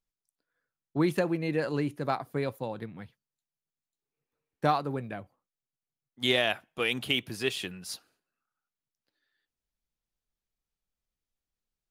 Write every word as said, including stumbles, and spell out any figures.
We said we needed at least about three or four, didn't we? They're out of the window. Yeah, but in key positions.